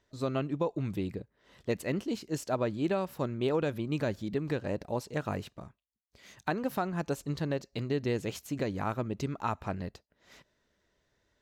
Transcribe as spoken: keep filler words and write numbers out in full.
sondern über Umwege. Letztendlich ist aber jeder von mehr oder weniger jedem Gerät aus erreichbar. Angefangen hat das Internet Ende der sechziger Jahre mit dem ARPANET.